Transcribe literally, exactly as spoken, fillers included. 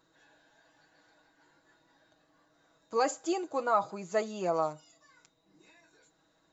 пластинку нахуй заела